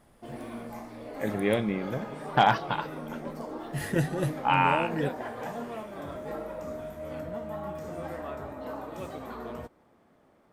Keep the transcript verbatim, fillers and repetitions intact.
El río Nilo. Ah. No, mira.